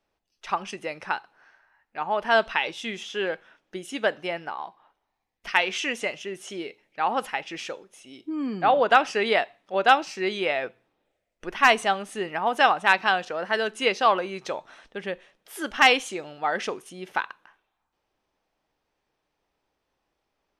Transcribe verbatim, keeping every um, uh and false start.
长时间看。然后它的排序是笔记本电脑、台式显示器，然后才是手机。嗯，然后我当时也我当时也不太相信，然后再往下看的时候，他就介绍了一种就是自拍型玩手机法。